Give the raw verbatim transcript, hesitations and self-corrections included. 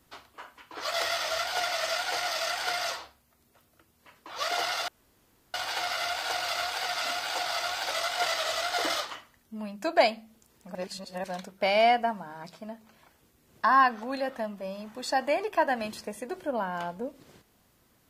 Muito bem. Agora a gente levanta o pé da máquina, a agulha também, puxa delicadamente o tecido para o lado